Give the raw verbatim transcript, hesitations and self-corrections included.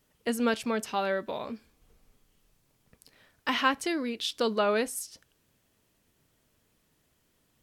is much more tolerable. I had to reach the lowest